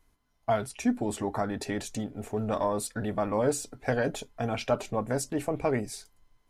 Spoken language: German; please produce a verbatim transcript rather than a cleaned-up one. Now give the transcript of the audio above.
Als Typuslokalität dienten Funde aus Levallois-Perret, einer Stadt nordwestlich von Paris.